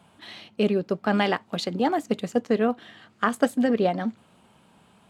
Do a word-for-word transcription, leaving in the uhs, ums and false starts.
ir YouTube kanale. O šiandieną svečiuose turiu Astą Sidabrienę.